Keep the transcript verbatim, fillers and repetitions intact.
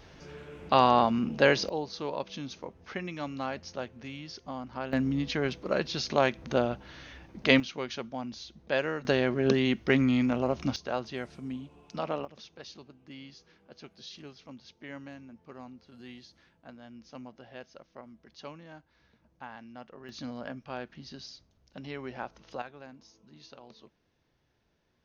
Um, there's also options for printing on knights like these on Highland Miniatures, but I just like the Games Workshop ones better. They are really bringing a lot of nostalgia for me. Not a lot of special with these. I took the shields from the Spearmen and put onto these, and then some of the heads are from Bretonnia and not original Empire pieces. And here we have the Flagellands. These are also